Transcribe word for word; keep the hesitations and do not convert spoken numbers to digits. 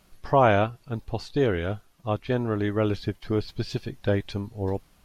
Prior and posterior are generally relative to a specific datum or object.